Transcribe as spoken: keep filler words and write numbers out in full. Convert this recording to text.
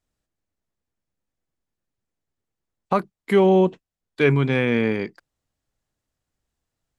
학교 때문에